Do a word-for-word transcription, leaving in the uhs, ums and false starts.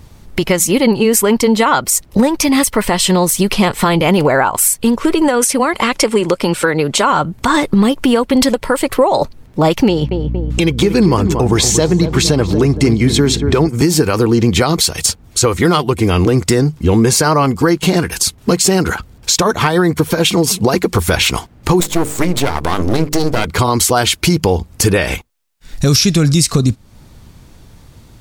Because you didn't use LinkedIn Jobs. LinkedIn has professionals you can't find anywhere else, including those who aren't actively looking for a new job, but might be open to the perfect role, like me. In a given month, over seventy percent of LinkedIn users don't visit other leading job sites. So if you're not looking on LinkedIn, you'll miss out on great candidates, like Sandra. Start hiring professionals like a professional. Post your free job on linkedin dot com slash people today. È uscito il disco di